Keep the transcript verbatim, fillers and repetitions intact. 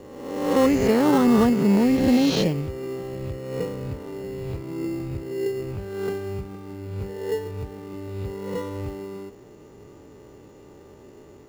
four zero one one for more information.